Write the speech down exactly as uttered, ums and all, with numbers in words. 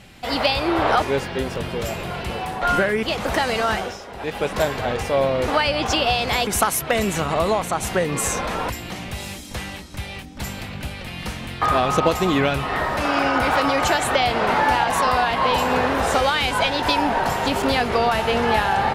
Event of just playing soccer. Very get to come and watch. The first time I saw Y O G and I suspense, a lot of suspense. Uh, I'm supporting Iran. Mm, with a neutral stand. Yeah, so I think so long as any team gives me a goal, I think yeah.